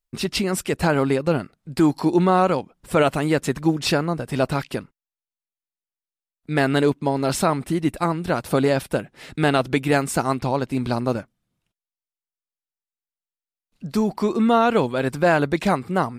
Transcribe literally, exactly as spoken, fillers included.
tjetjenske terrorledaren Duku Umarov för att han gett sitt godkännande till attacken. Männen uppmanar samtidigt andra att följa efter, men att begränsa antalet inblandade. Duku Umarov är ett välbekant namn